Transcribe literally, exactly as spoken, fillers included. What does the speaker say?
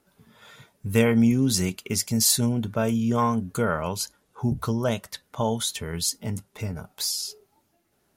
Their music is consumed by young girls who collect posters and pin-ups.